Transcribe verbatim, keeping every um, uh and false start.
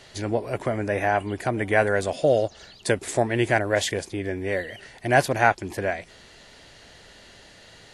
You know, what equipment they have, and we come together as a whole to perform any kind of rescue that's needed in the area. And that's what happened today.